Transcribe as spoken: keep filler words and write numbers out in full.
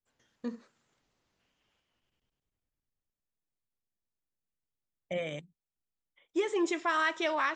É. E assim, te falar que eu acho